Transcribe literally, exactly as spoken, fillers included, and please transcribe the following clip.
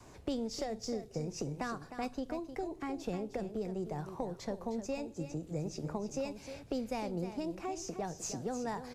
并设置人行道来提供更安全、更便利的候车空间以及人行空间，并在明天开始要启用了。